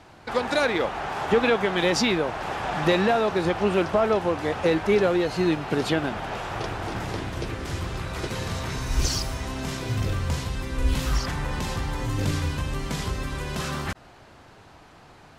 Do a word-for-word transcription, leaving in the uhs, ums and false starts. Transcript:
Al contrario. Yo creo que merecido. Del lado que se puso el palo porque el tiro había sido impresionante.